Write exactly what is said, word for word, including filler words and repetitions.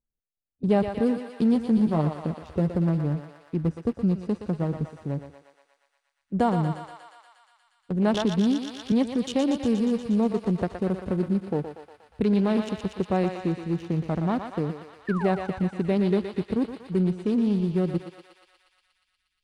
Я открыл и не сомневался, что это мое, и стук мне все сказал без слов. Давно. В наши дни не случайно появилось много контактеров-проводников, принимающих поступающую свыше информацию и взявших на себя нелегкий труд донесения ее до